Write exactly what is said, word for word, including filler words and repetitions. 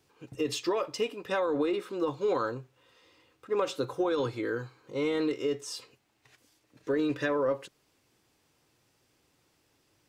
It's draw taking power away from the horn, pretty much the coil here, and it's bringing power up to